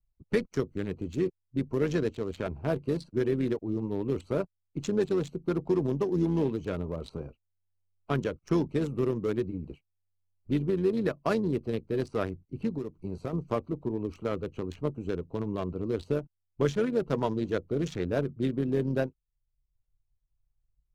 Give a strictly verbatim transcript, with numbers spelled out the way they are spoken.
Pek çok yönetici, bir projede çalışan herkes göreviyle uyumlu olursa, içinde çalıştıkları kurumun da uyumlu olacağını varsayar. Ancak çoğu kez durum böyle değildir. Birbirleriyle aynı yeteneklere sahip iki grup insan farklı kuruluşlarda çalışmak üzere konumlandırılırsa, başarıyla tamamlayacakları şeyler birbirlerinden